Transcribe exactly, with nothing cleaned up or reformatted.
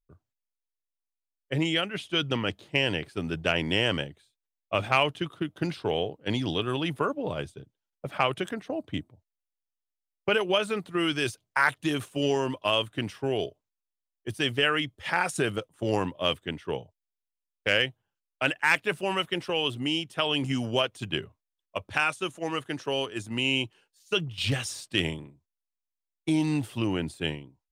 And he understood the mechanics and the dynamics of how to c- control, and he literally verbalized it, of how to control people. But it wasn't through this active form of control. It's a very passive form of control, okay? An active form of control is me telling you what to do. A passive form of control is me suggesting, influencing,